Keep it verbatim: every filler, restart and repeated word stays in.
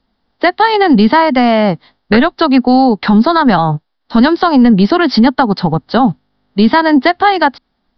세파이는 리사에 대해 매력적이고 겸손하며 전염성 있는 미소를 지녔다고 적었죠. 리사는 세파이가